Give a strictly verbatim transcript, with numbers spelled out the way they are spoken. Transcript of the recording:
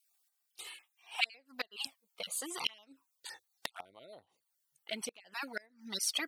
Hey everybody, this is Em. I'm R. And together we're Mister